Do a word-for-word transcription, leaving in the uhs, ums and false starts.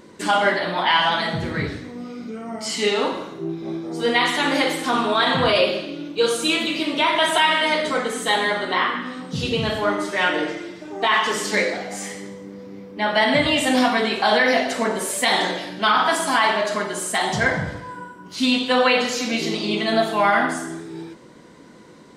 Covered, and we'll add on in three, two. So the next time the hips come one way, you'll see if you can get the side of the hip toward the center of the mat, keeping the forearms grounded. Back to straight legs. Now bend the knees and hover the other hip toward the center, not the side, but toward the center. Keep the weight distribution even in the forearms.